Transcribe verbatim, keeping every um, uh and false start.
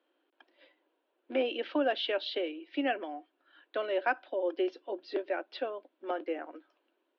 Mais il faut la chercher, finalement, dans les rapports des observateurs modernes.